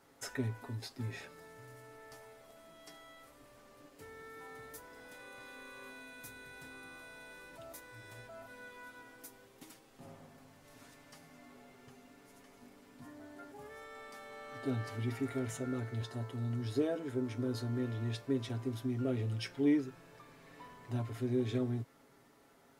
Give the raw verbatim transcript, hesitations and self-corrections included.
Landscape-kunst is. Portanto, verificar se a máquina está toda nos zeros. Vamos mais ou menos, neste momento já temos uma imagem no despelido. Dá para fazer já um